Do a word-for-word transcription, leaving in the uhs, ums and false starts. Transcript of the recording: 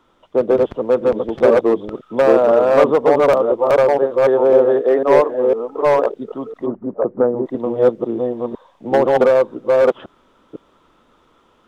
Tendenzialmente ma cosa pensate, ma avere enorme attitudini che ultimamente vengono mostrate